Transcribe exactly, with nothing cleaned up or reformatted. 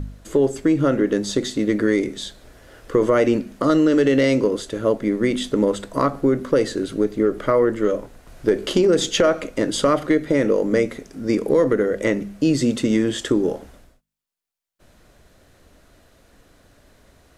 full three hundred sixty degrees, providing unlimited angles to help you reach the most awkward places with your power drill. The keyless chuck and soft grip handle make the Orbiter an easy-to-use tool.